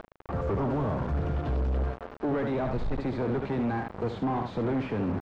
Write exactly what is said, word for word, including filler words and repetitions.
for the world. Already other cities are looking at the smart solution